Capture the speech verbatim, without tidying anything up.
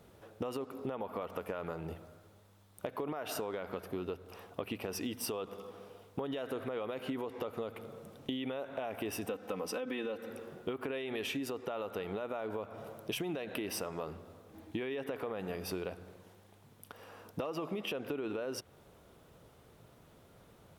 De azok nem akartak elmenni. Ekkor más szolgákat küldött, akikhez így szólt: mondjátok meg a meghívottaknak, íme elkészítettem az ebédet, ökreim és hízott állataim levágva, és minden készen van. Jöjjetek a mennyegzőre. De azok mit sem törődve ez,